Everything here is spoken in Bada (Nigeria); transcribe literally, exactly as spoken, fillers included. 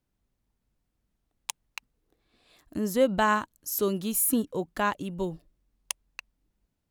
Nzeukba songisi oka ibo.